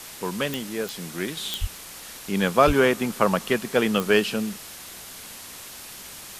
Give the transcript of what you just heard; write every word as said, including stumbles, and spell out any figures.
for many years in Greece in evaluating pharmaceutical innovation